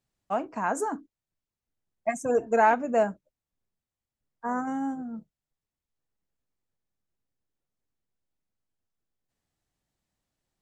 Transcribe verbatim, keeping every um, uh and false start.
Só em casa? Essa grávida? Ah,